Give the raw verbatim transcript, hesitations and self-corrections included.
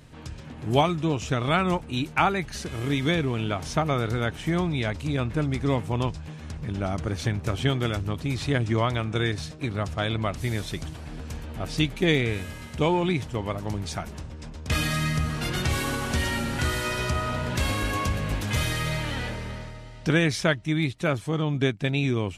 Waldo Serrano y Alex Rivero en la sala de redacción, y aquí ante el micrófono en la presentación de las noticias, Joan Andrés y Rafael Martínez Sixto. Así que todo listo para comenzar. Tres activistas fueron detenidos